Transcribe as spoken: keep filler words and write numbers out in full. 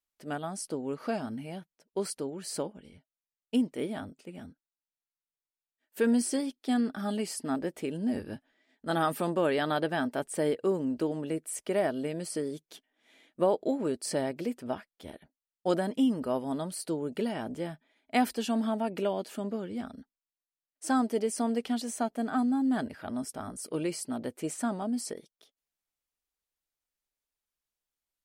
mellan stor skönhet och stor sorg. Inte egentligen. För musiken han lyssnade till nu, när han från början hade väntat sig ungdomligt skrällig musik, var outsägligt vacker, och den ingav honom stor glädje eftersom han var glad från början. Samtidigt som det kanske satt en annan människa någonstans och lyssnade till samma musik.